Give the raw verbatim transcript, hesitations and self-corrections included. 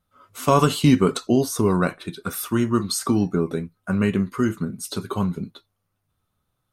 Father Hubert also erected a three-room school building and made improvements to the convent.